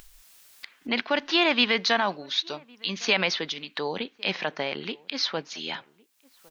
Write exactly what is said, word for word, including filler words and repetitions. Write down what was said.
Nel quartiere vive Gian Augusto, insieme ai suoi genitori e fratelli e sua zia.